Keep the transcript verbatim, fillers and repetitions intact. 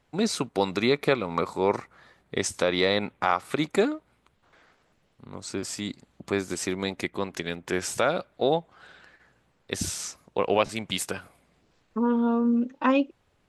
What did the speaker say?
Me supondría que a lo mejor estaría en África. No sé si puedes decirme en qué continente está o es o, o va sin pista. Am, hay